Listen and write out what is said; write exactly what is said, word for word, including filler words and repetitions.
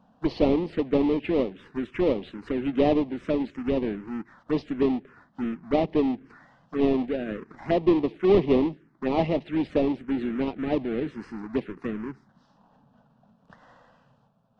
the sons had done their chores, his chores. And so he gathered the sons together. He listed them, he brought them and uh, had them before him. Now, I have three sons. These are not my boys. This is a different family.